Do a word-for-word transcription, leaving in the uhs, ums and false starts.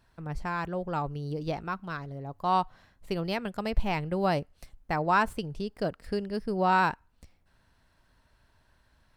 ธรรมชาติโลกเรามีเยอะแยะมากมายเลยแล้วก็สิ่งเหล่านี้มันก็ไม่แพงด้วยแต่ว่าสิ่งที่เกิดขึ้นก็คือว่า